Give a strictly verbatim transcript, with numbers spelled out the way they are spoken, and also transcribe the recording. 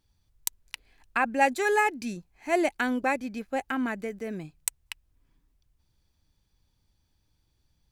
Abladzo la ɖi hele aŋgbaɖiɖi ƒe amadede me.